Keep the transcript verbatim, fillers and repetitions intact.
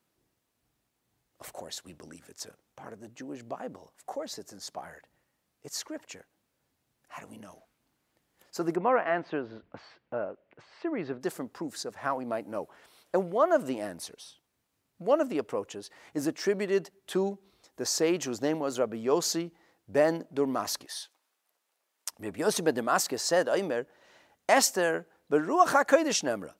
Of course, we believe it's a part of the Jewish Bible. Of course it's inspired. It's scripture. How do we know? So the Gemara answers a, a, a series of different proofs of how we might know. And one of the answers, one of the approaches, is attributed to the sage whose name was Rabbi Yossi ben Durmaskis. Rabbi Yossi ben Durmaskis said, Omer, Esther beruach HaKodesh nemra.